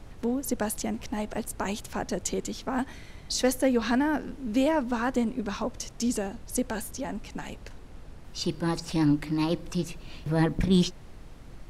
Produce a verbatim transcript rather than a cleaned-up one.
wo Sebastian Kneipp als Beichtvater tätig war. Schwester Johanna, wer war denn überhaupt dieser Sebastian Kneipp? Sebastian Kneipp, das war Priester.